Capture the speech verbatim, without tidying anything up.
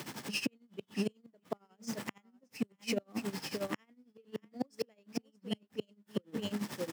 between the past and the future and will most likely be painful.